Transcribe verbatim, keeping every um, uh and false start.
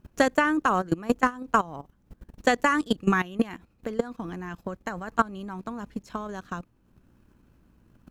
จะจ้างต่อหรือไม่จ้างต่อจะจ้างอีกไหมเนี่ยเป็นเรื่องของอนาคตแต่ว่าตอนนี้น้องต้องรับผิดชอบแล้วครับ